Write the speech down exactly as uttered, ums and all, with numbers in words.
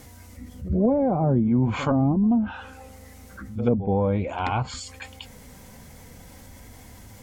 "Where are you from?" the boy asked.